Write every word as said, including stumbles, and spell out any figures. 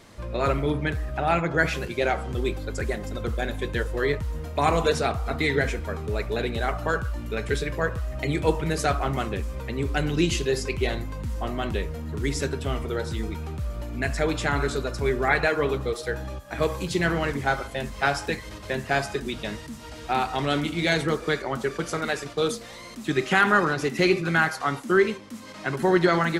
a lot of movement, and a lot of aggression that you get out from the week. So that's, again, it's another benefit there for you. Bottle this up, not the aggression part, the like letting it out part, the electricity part, and you open this up on Monday, and you unleash this again on Monday to reset the tone for the rest of your week. And that's how we challenge ourselves. That's how we ride that roller coaster. I hope each and every one of you have a fantastic, fantastic weekend. Uh, I'm going to mute you guys real quick. I want you to put something nice and close to the camera. We're going to say, take it to the max on three. And before we do, I want to give